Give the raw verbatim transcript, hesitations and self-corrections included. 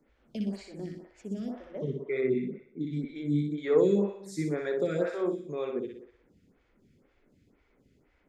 emocional, ¿sí me van a entender? Ok, y, y, y yo, si me meto a eso, me volvería.